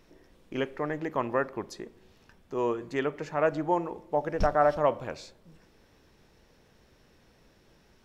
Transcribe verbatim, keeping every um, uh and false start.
ইলেকট্রনিকলি convert করছি, তো যে লোকটা সারা জীবন পকেটে টাকা রাখার অভ্যাস,